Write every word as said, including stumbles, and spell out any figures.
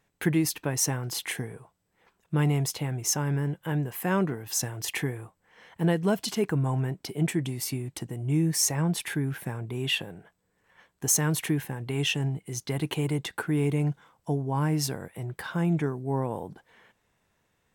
produced by Sounds True. My name's Tammy Simon, I'm the founder of Sounds True, and I'd love to take a moment to introduce you to the new Sounds True Foundation. The Sounds True Foundation is dedicated to creating a wiser and kinder world.